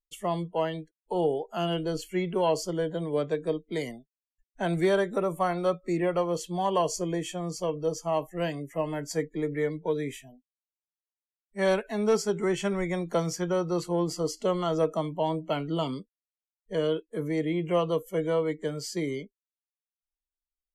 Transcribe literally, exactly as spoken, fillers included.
from point O and it is free to oscillate in vertical plane, and we are required to find the period of a small oscillations of this half ring from its equilibrium position. Here in this situation we can consider this whole system as a compound pendulum. Here if we redraw the figure, we can see